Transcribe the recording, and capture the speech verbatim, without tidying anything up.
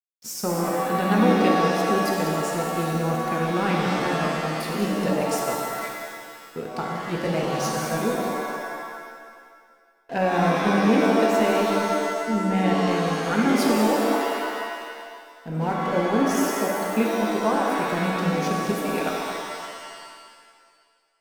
Så den här boken utspelar sig i North Carolina, alltså inte längst bort, utan lite längre söderut. Hon gifte sig med en annan zoolog, Mark Owens, och flyttade till Afrika nittonhundrasjuttiofyra.